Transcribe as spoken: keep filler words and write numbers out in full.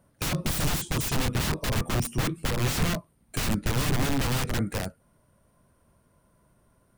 Aquest procés pot ser letal o reconstruït per l'home que anteriorment l'havia trencat.